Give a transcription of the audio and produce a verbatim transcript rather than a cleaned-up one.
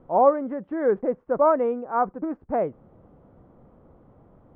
Orange juice hits the burning of the toothpaste.